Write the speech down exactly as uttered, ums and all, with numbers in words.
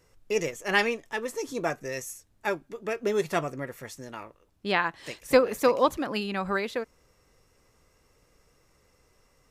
It is. And I mean, I was thinking about this, I, but maybe we can talk about the murder first and then I'll Yeah. think. So, so ultimately, you know, Horatio